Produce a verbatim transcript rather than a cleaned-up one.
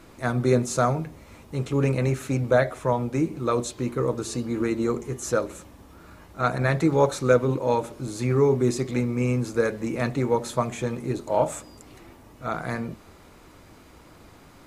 ambient sound, including any feedback from the loudspeaker of the C B radio itself. Uh, an anti-vox level of zero basically means that the anti-vox function is off, uh, and